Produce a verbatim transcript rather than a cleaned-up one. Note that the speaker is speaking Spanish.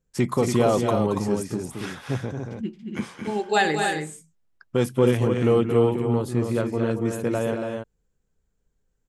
Psicoseado, como dices tú. ¿Como cuáles? Pues, por ejemplo, yo no sé si alguna vez viste la de